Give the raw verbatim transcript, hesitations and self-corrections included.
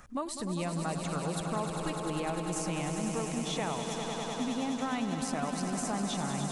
Most of the young mud turtles crawled quickly out of the sand and broken shells and began drying themselves in the sunshine.